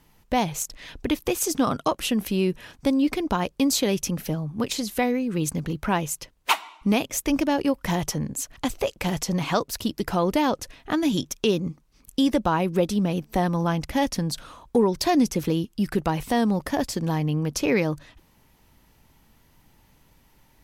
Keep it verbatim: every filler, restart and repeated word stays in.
best. But if this is not an option for you, then you can buy insulating film, which is very reasonably priced. Next, think about your curtains. A thick curtain helps keep the cold out and the heat in. Either buy ready-made thermal-lined curtains, or alternatively, you could buy thermal curtain lining material